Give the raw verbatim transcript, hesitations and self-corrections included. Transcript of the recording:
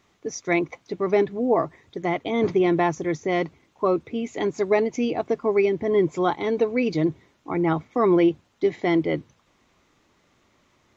the strength to prevent war. To that end, the ambassador said, quote, peace and serenity of the Korean Peninsula and the region are now firmly defended.